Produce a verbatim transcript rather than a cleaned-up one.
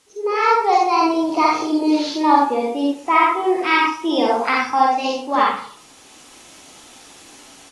Na fydden ni'n gallu mynd nofio dydd Sadwrn a Sul achos ei gwallt.